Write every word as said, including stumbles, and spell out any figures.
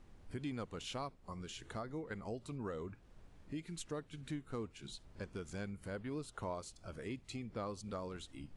Fitting up a shop on the Chicago and Alton Road, he constructed two coaches at the then fabulous cost of eighteen thousand dollars each.